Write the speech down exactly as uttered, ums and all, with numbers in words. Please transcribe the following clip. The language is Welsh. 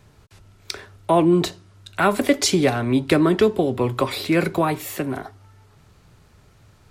Ond a fyddet ti am i gymaint o bobl golli'r gwaith yna?